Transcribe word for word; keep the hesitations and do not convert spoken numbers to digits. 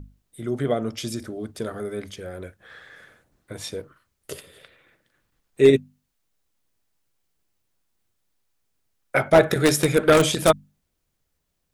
I lupi vanno uccisi tutti, una cosa del genere. Eh sì. E a parte queste che abbiamo citato.